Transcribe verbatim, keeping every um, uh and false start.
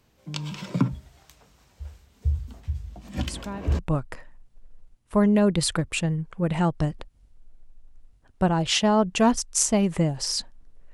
Describe the book, for no description would help it. But I shall just say this.